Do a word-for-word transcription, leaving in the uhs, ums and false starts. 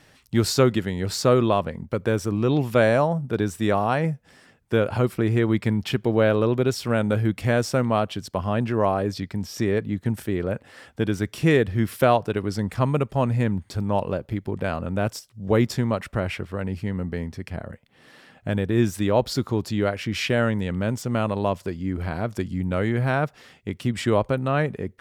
You're so giving, you're so loving, but there's a little veil that is the I, that hopefully here we can chip away a little bit of surrender. Who cares so much? It's behind your eyes. You can see it. You can feel it. That is a kid who felt that it was incumbent upon him to not let people down. And that's way too much pressure for any human being to carry. And it is the obstacle to you actually sharing the immense amount of love that you have, that you know you have. It keeps you up at night. It